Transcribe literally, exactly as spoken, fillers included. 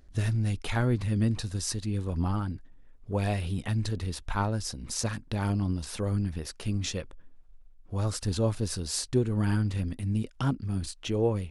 Then they carried him into the city of Oman, where he entered his palace and sat down on the throne of his kingship, whilst his officers stood around him in the utmost joy.